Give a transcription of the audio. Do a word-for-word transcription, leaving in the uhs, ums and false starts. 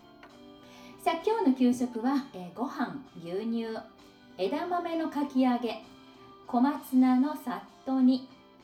さあ今日の給食は、えー、ご飯、牛乳、枝豆のかき揚げ、小松菜のさっと煮、